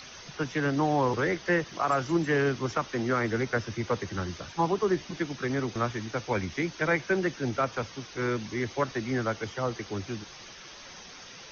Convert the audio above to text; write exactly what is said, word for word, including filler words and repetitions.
Tot cele nouă proiecte ar ajunge vreo șapte milioane de lei ca să fie toate finalizate. Am avut o discuție cu premierul la ședința coaliției, era extrem de cântat și a spus că e foarte bine dacă și alte consiliuri